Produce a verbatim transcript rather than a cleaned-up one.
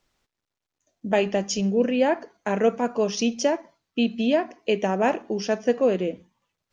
Baita txingurriak, arropako sitsak, pipiak eta abar usatzeko ere.